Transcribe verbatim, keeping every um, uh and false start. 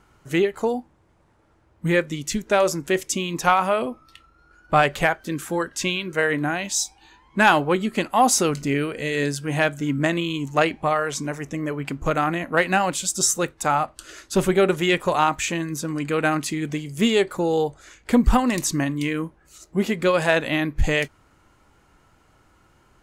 vehicle. We have the two thousand fifteen Tahoe by Captain fourteen. Very nice. Now, what you can also do is we have the many light bars and everything that we can put on it. Right now, it's just a slick top. So if we go to vehicle options and we go down to the vehicle components menu, we could go ahead and pick